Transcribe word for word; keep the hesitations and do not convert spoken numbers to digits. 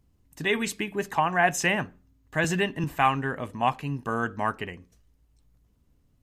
Today we speak with Conrad Sam, president and founder of Mockingbird Marketing.